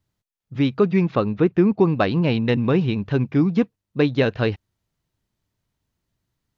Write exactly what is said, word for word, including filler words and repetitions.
Vì có duyên phận với tướng quân bảy ngày nên mới hiện thân cứu giúp, bây giờ thời